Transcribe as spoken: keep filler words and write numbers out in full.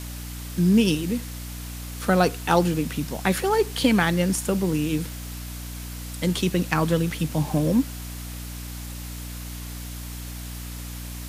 need for like elderly people. I feel like Caymanians still believe in keeping elderly people home.